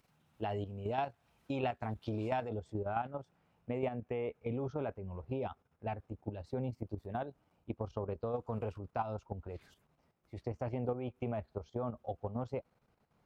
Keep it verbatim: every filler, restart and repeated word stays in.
la dignidad y la tranquilidad de los ciudadanos mediante el uso de la tecnología, la articulación institucional y por sobre todo con resultados concretos. Si usted está siendo víctima de extorsión o conoce